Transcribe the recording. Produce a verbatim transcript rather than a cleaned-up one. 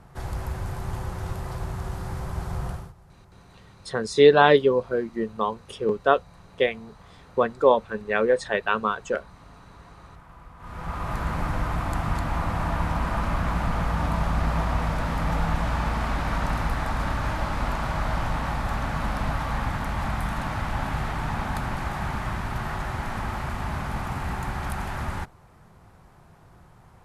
陳師奶要去元朗橋德徑搵個朋友一齊打麻將